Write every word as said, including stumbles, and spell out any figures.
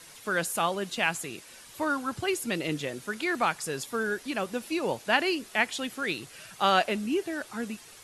for a solid chassis, for a replacement engine, for gearboxes, for, you know, the fuel. That ain't actually free. Uh, and neither are the